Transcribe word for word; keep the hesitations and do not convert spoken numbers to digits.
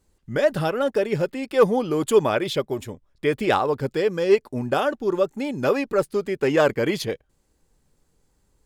મેં ધારણા કરી હતી કે હું લોચો મારી શકું છું, તેથી આ વખતે મેં એક ઊંડાણપૂર્વકની નવી પ્રસ્તુતિ તૈયાર કરી છે.